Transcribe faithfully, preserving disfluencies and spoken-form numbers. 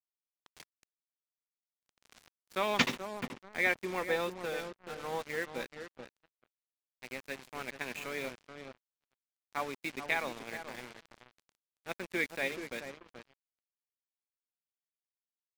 So, I got a few more bales to unroll here, but I guess I just wanted to kind of show you how we feed the cattle in the winter time. Nothing too exciting, but